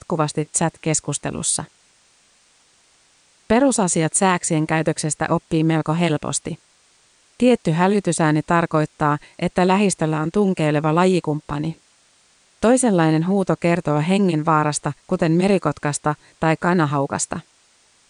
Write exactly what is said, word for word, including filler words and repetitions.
jatkuvasti chat-keskustelussa. Perusasiat sääksien käytöksestä oppii melko helposti. Tietty hälytysääni tarkoittaa, että lähistöllä on tunkeileva lajikumppani. Toisenlainen huuto kertoo hengenvaarasta, kuten merikotkasta tai kanahaukasta.